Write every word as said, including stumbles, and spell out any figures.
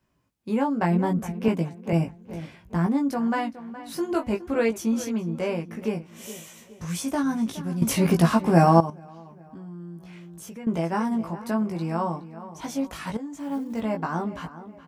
이런 말만 듣게 될 때 나는 정말 순도 백 퍼센트의 진심인데 그게 무시당하는 기분이 들기도 하고요. 음, 지금 내가 하는 걱정들이요. 사실 다른 사람들의 마음 받